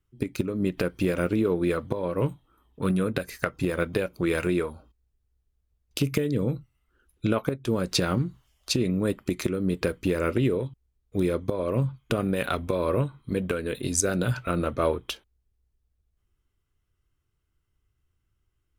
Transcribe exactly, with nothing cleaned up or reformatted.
pi kilomita pyeraryo wiye aboro onyo dakika pyeradek wiye aryo. Ki kenyo, loke tung acam ci ngwec pi kilomita pyeraryo wiye aboro tonne aboro me donyo i Zana roundabout.